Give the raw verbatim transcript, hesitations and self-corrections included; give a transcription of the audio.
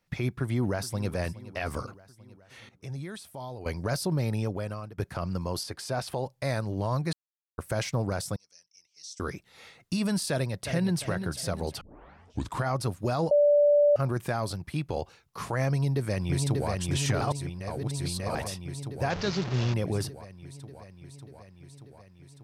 pay-per-view wrestling event ever. In the years following, WrestleMania went on to become the most successful and longest professional wrestling event in history, even setting attendance records several times, with crowds of well one hundred thousand people cramming into venues to watch the show. That doesn't mean it was